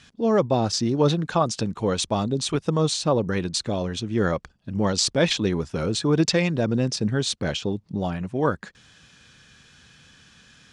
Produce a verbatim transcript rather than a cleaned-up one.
Laura Bassi was in constant correspondence with the most celebrated scholars of Europe, and more especially with those who had attained eminence in her special line of work.